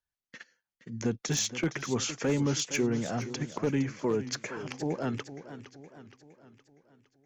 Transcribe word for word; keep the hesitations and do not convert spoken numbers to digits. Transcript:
The district was famous during antiquity for its cattle and